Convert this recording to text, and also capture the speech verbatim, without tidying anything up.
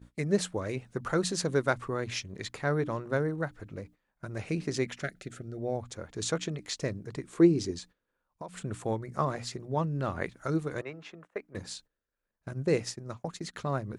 In this way, the process of evaporation is carried on very rapidly, and the heat is extracted from the water to such an extent that it freezes, often forming ice in one night over an inch in thickness, and this in the hottest climate